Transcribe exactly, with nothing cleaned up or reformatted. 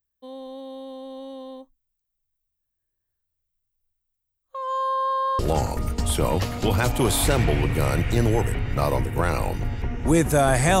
Long, so we'll have to assemble the gun in orbit, not on the ground. With the help